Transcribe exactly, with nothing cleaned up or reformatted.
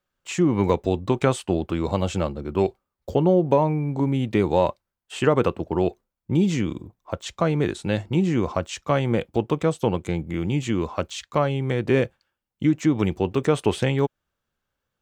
チューブがポッドキャストをという話なんだけど、この番組では調べたところにじゅうはちかいめですね。にじゅうはちかいめ、ポッドキャストの研究にじゅうはちかいめで YouTube にポッドキャスト専用